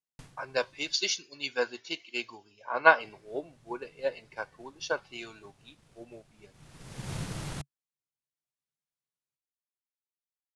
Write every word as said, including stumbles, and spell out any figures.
An der Päpstlichen Universität Gregoriana in Rom wurde er in katholischer Theologie promoviert.